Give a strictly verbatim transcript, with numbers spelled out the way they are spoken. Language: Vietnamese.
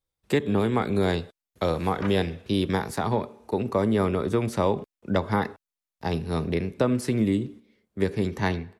kết nối mọi người ở mọi miền thì mạng xã hội cũng có nhiều nội dung xấu, độc hại, ảnh hưởng đến tâm sinh lý, việc hình thành